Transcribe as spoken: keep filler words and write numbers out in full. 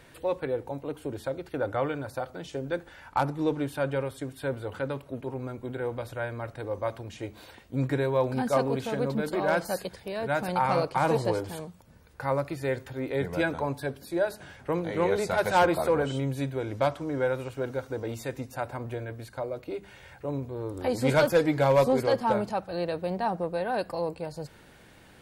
ყველაფერი არის კომპლექსური საკითხი და გავლენას ახდენს შემდეგ ადგილობრივ საჯარო სივრცეებზე, ხედავთ კულტურულ მემკვიდრეობას რა ემართება ბათუმში, ინგრევა უნიკალური შენობები, რაც რაც არღვევს ქალაქის ერთიან კონცეფციას, რომლითაც არის სწორედ მიმზიდველი. ბათუმი ვერასდროს ვერ გახდება ისეთი ცათამბჯენების ქალაქი, რომ ვიღაცები გავაკვიროთ და ზუსტად ამით აპელირებენ და ამბობენ, რომ ეკოლოგიასაც